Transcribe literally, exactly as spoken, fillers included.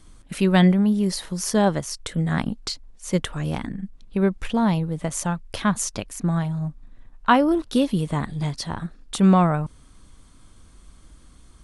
If you render me useful service tonight, citoyenne, he replied with a sarcastic smile, I will give you that letter tomorrow.